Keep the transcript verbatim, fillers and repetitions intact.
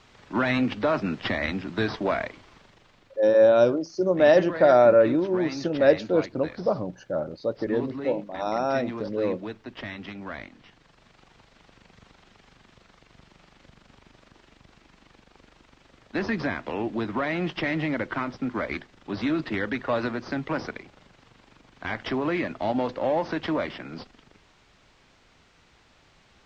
Range doesn't change this way. É, o ensino médio, cara, e o ensino médio foi aos troncos e barrancos, cara. Eu só queria me formar, entendeu? This example, with range changing at a constant rate, was used here because of its simplicity. Actually, in almost all situations,